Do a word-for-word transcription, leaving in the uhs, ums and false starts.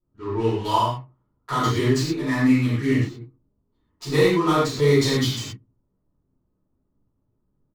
the rule of law, accountability, and ending impunity. Today, we'd like to pay attention to